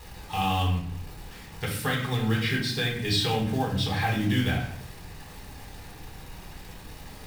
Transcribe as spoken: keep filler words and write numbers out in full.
Um, the Franklin Richards thing is so important. So how do you do that?